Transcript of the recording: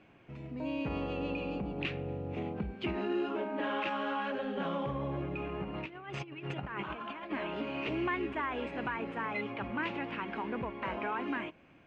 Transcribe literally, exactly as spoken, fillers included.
ไม่ว่าชีวิตจะต่างกันแค่ไหนมั่นใจสบายใจกับมาตรฐานของระบบแปดร้อยใหม่